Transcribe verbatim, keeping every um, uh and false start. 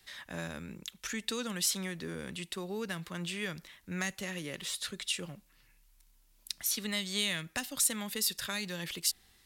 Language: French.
euh, plutôt dans le signe de, du Taureau d'un point de vue matériel, structurant. Si vous n'aviez pas forcément fait ce travail de réflexion,